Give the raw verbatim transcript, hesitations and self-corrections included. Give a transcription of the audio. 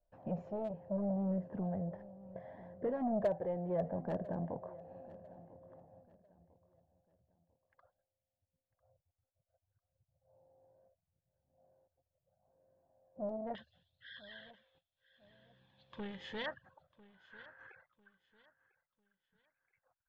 Y sí, muy lindo instrumento. Pero nunca aprendí a tocar tampoco. Mira, puede ser, puede ser, puede ser, puede ser.